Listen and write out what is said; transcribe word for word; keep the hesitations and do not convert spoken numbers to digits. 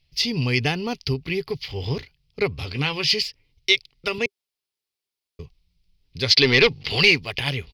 छि मैदानमा थुप्रिएको फोहोर र भग्नावशेष एकदमै जसले मेरो भुँडी बटार्यो।